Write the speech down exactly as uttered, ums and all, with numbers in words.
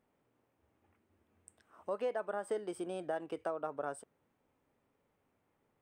Oke, udah berhasil di sini dan kita udah berhasil